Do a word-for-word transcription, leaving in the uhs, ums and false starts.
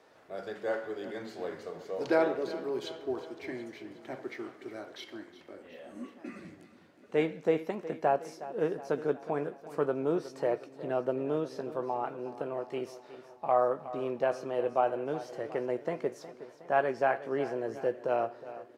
And I think that really insulates themselves. The data doesn't really support the change in temperature to that extreme. But yeah. They, they think that that's, it's a good point for the moose tick. You know, the moose in Vermont and the Northeast are being decimated by the moose tick, and they think it's that exact reason is that the